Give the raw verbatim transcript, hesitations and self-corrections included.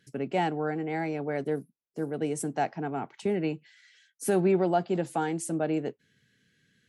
But again, we're in an area where there, there really isn't that kind of an opportunity. So we were lucky to find somebody that